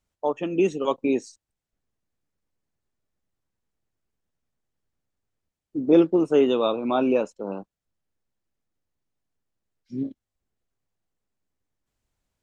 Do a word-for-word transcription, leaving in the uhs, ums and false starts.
Option D Rockies. बिल्कुल सही जवाब, हिमालयस तो है।